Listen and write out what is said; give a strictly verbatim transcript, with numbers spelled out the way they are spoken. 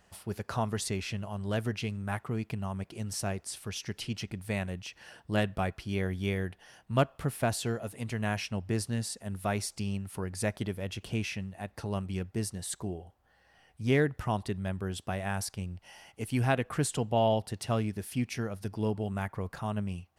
with a conversation on leveraging macroeconomic insights for strategic advantage, led by Pierre Yaird, M U T Professor of International Business and Vice Dean for Executive Education at Columbia Business School. Yaird prompted members by asking, if you had a crystal ball to tell you the future of the global macroeconomy,